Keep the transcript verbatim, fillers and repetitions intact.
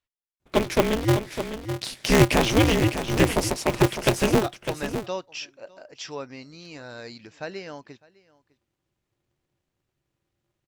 Comme Tchouaméni, qui a joué les défenseurs centraux toute la saison. En même temps, Tchouaméni, il le fallait en quelque